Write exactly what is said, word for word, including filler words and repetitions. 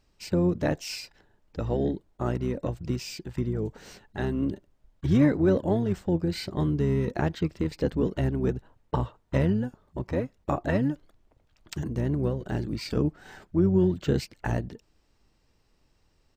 So that's the whole idea of this video, and here we'll only focus on the adjectives that will end with al, okay, al, and then, well, as we saw, we will just add